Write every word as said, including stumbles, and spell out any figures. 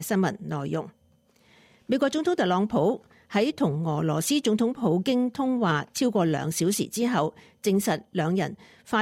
新聞內容。美國總統特朗普喺同俄羅斯總統普京通話超過兩小時之後，證實兩人